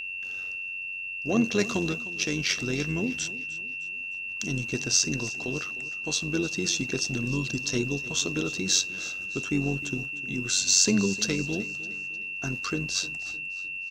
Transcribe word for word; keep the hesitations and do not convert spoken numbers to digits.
One click on the change layer mode and you get a single color possibilities, you get the multi-table possibilities, but we want to use single table and print